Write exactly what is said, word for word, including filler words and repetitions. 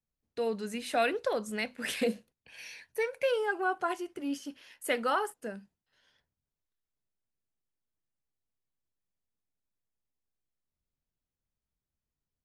Todos e choro em todos, né? Porque sempre tem alguma parte triste. Você gosta?